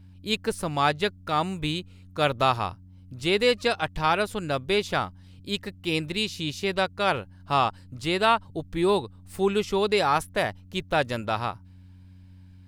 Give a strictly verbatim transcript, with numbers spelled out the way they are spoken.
इक समाजक कम्म बी करदा हा, जेह्‌दे च ठारां सौ नब्बै शा इक केंद्री शीशे दा घर हा जेह्‌दा उपयोग फुल्ल शो दे आस्तै कीता जंदा हा।